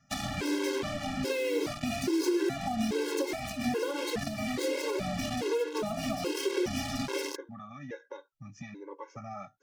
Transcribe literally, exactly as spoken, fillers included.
Y ya está, no pasa nada.